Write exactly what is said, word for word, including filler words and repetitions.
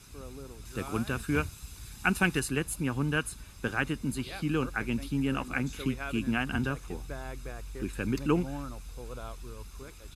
Der Grund dafür? Anfang des letzten Jahrhunderts bereiteten sich Chile und Argentinien auf einen Krieg gegeneinander vor. Durch Vermittlung